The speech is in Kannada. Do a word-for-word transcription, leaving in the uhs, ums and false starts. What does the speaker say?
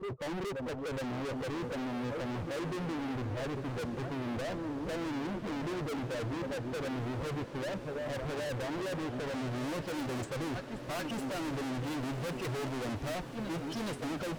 ಕಾಂಗ್ರೆಸ್ ಪಕ್ಷದ ನಾಯಕರು ತನ್ನನ್ನು ತಮ್ಮ ಕೈಗೊಂಡು ಎಂದು ಭಾವಿಸಿದ್ದ ಸ್ಥಿತಿಯಿಂದ ತನ್ನ ನೀತಿ ಇಡುವುದಕ್ಕಾಗಿ ಪಕ್ಷವನ್ನು ವಿಭಜಿಸುವ ಅಥವಾ ಬಾಂಗ್ಲಾದೇಶವನ್ನು ವಿಮೋಚನೆಗೊಳಿಸಲು ಪಾಕಿಸ್ತಾನದೊಂದಿಗೆ ಯುದ್ಧಕ್ಕೆ ಹೋಗುವಂತಹ ಹೆಚ್ಚಿನ ಸಂಕಲ್ಪ